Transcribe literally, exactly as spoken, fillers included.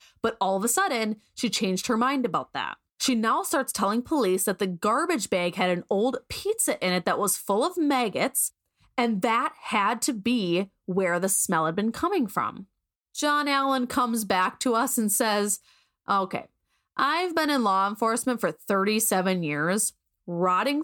But all of a sudden, she changed her mind about that. She now starts telling police that the garbage bag had an old pizza in it that was full of maggots, and that had to be where the smell had been coming from. John Allen comes back to us and says, okay, I've been in law enforcement for thirty-seven years. Rotting